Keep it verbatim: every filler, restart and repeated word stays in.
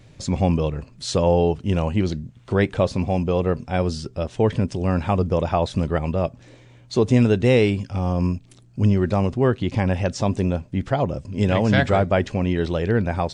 Custom home builder. So, you know, he was a great custom home builder. I was uh, fortunate to learn how to build a house from the ground up. So at the end of the day, um, when you were done with work, you kind of had something to be proud of, you know, exactly. And you drive by twenty years later and the house